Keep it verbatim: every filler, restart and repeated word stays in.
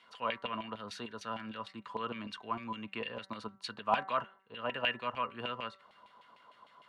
tror jeg ikke, der var nogen, der havde set, og så har han også lige krydret det med en scoring mod Nigeria og sådan noget, så, så det var et godt, et rigtig, rigtig godt hold, vi havde faktisk.